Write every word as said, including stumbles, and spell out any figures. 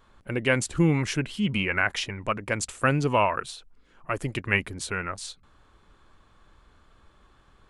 And against whom should he be in action but against friends of ours? I think it may concern us.